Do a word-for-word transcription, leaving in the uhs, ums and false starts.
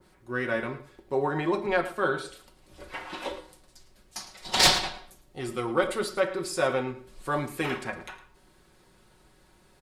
great item. But what we're going to be looking at first is the Retrospective seven from Think Tank.